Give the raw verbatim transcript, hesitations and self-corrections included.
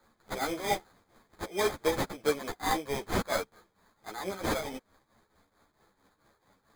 angle, always focus on building an angle of the scope. And I'm going to tell you